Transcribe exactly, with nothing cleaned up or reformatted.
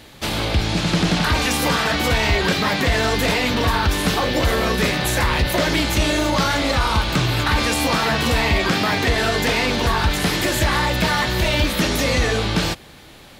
I just wanna play with my building blocks, a world inside for me to unlock. I just wanna play with my building blocks, 'cause I've got things to do.